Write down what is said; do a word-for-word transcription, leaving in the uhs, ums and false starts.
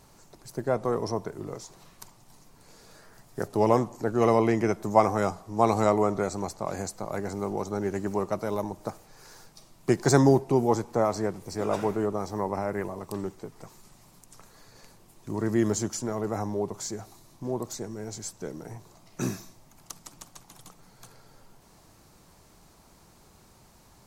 Pistäkää toi osoite ylös. Ja tuolla on näkyy olevan linkitetty vanhoja, vanhoja luentoja samasta aiheesta aikaisemmin vuosina. Niitäkin voi katsella, mutta pikkasen muuttuu vuosittain asiat, että siellä on voitu jotain sanoa vähän eri lailla kuin nyt. Että juuri viime syksynä oli vähän muutoksia, muutoksia meidän systeemeihin.